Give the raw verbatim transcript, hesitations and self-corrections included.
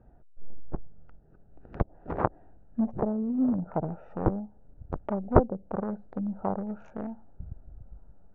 Настроение хорошо, погода просто нехорошая.